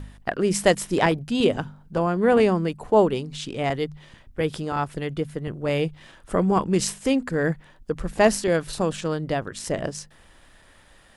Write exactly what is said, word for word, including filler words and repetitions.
At least that's the idea, though I'm really only quoting," she added, breaking off in a different way, "from what Miss Thinker, the professor of social endeavor, says."